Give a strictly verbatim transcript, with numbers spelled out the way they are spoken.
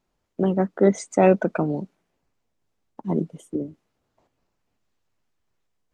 長くしちゃうとかもありですね。